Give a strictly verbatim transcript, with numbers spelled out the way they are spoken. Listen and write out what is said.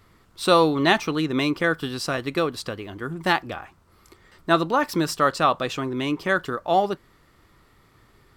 So, naturally, the main character decided to go to study under that guy. Now, the blacksmith starts out by showing the main character all the